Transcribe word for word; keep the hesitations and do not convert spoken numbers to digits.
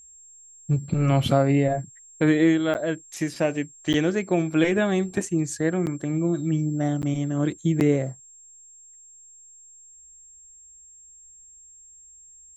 No sabía. Eh, la- eh, si, o sea, si- siéndote completamente sincero, no tengo ni la menor idea.